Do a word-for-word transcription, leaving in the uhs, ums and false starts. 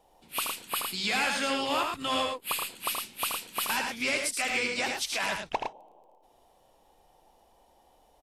Я же лопну! Ответь скорее, деточка!